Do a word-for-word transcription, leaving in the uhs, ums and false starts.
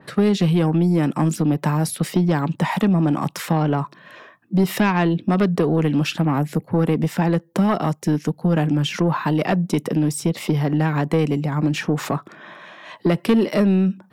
تواجه يومياً أنظمة تعسفية عم تحرمها من أطفالها بفعل، ما بدي أقول المجتمع الذكوري، بفعل الطاقة الذكورة المجروحة اللي أدت إنه يصير فيها اللا عدالة اللي عم نشوفها. لكل أم